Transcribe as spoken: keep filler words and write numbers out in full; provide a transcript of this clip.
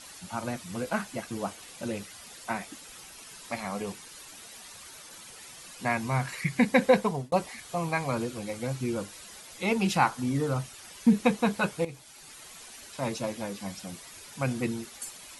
ภาคแรกผมก็เลยอ่ะอยากดูอ่ะก็เลยอ่ะไปหามาดูนานมาก ผมก็ต้องนั่งระลึกเหมือนกันก็คือแบบเอ๊ะมีฉากนี้ด้วยเหรอ ใช่ใช่ใช่ใช่ใช่มันเป็น